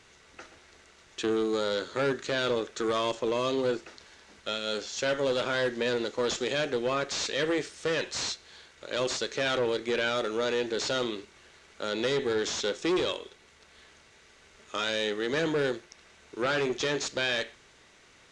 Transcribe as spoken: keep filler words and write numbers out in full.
to uh, herd cattle to Rolfe, along with uh, several of the hired men, and of course we had to watch every fence, else the cattle would get out and run into some uh, neighbor's uh, field. I remember riding gents back